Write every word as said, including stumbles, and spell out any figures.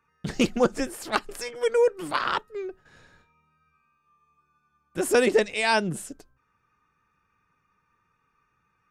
Ich muss jetzt zwanzig Minuten warten. Das ist doch nicht dein Ernst.